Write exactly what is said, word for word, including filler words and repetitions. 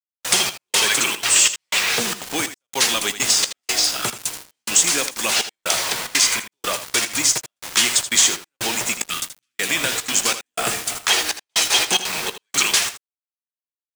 de Cruz. Poeta por la belleza, conocida por la poeta, escritora, periodista y exposicionista política, Elena Cruz Varela.